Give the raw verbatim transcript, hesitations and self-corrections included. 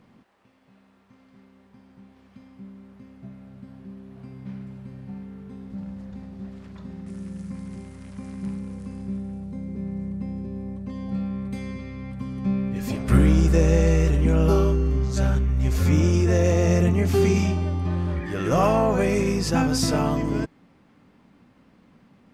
If you breathe it in your lungs and you feel it in your feet, you'll always have a song.